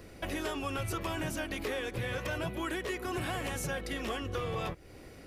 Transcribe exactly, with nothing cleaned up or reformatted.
लांबूनच पाण्यासाठी खेळ खेळताना पुढे टिकून राहण्यासाठी म्हणतो